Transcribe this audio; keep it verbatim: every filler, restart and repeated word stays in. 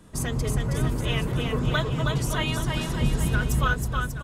Sentence, sentence, and, and, and let, let me tell you, it's not sponsored.